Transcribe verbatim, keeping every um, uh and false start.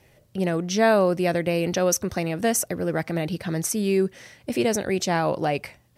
you know, Joe the other day, and Joe was complaining of this. I really recommend he come and see you. If he doesn't reach out, like,